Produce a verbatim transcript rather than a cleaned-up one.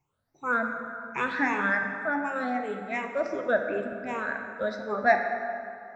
ความอาหาร ความอะไร อะไรอย่างเงี้ย ก็คือแบบดีทุกอย่าง โดยเฉพาะแบบ